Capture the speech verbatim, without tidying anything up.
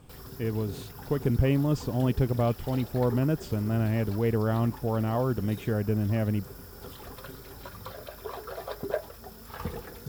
It was quick and painless, only took about twenty-four minutes, and then I had to wait around for an hour to make sure I didn't have any